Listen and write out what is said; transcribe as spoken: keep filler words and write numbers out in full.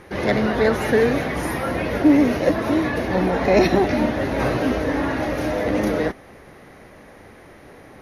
Getting real food. I'm okay.